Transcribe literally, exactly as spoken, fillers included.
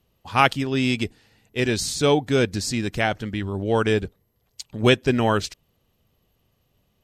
Hockey League. It is so good to see the captain be rewarded with the Norris